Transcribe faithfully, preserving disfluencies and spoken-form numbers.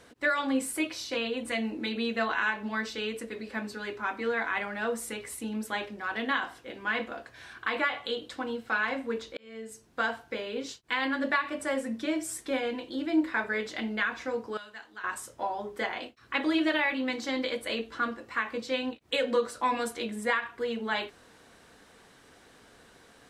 There are only six shades, and maybe they'll add more shades if it becomes really popular. I don't know. Six seems like not enough in my book. I got eight twenty-five, which is buff beige. And on the back it says, give skin even coverage and natural glow that lasts all day. I believe that I already mentioned it's a pump packaging. It looks almost exactly like